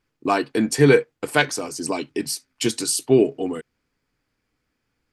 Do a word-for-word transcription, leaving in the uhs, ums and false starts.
Like until it affects us, it's like it's just a sport almost.